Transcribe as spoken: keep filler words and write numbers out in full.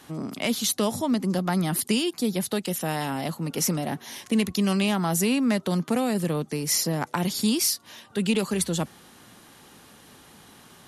έχει στόχο με την καμπάνια αυτή και γι' αυτό και θα έχουμε και σήμερα την επικοινωνία μαζί με τον πρόεδρο της αρχής, τον κύριο Χρήστο Ζαπ...